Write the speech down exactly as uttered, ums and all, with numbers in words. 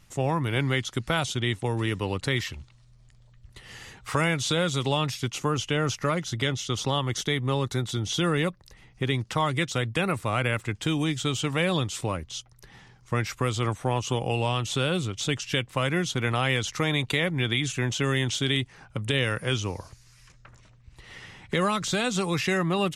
form an inmate's capacity for rehabilitation. France says it launched its first airstrikes against Islamic State militants in Syria, hitting targets identified after two weeks of surveillance flights. French President François Hollande says that six jet fighters hit an I S training camp near the eastern Syrian city of Deir ez-Zor. Iraq says it will share military